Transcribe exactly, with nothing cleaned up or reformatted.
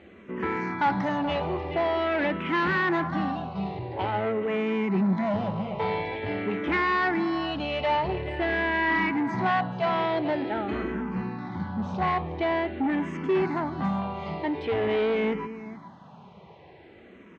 I canoe for a canopy, our wedding bed. We carried it outside and slept on the lawn, and slept at mosquitoes until it